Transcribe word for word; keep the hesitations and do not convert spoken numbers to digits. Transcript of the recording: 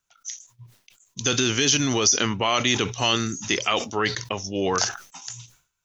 The division was embodied upon the outbreak of war.